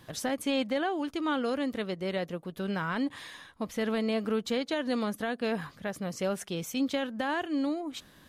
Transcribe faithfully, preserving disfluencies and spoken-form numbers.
Stației de la ultima lor întrevedere a trecut un an, observă Negru, ceea ce ar demonstra că Krasnoselski e sincer, dar nu